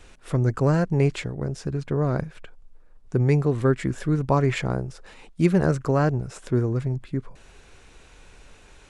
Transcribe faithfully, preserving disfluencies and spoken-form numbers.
From the glad nature whence it is derived, the mingled virtue through the body shines, even as gladness through the living pupil.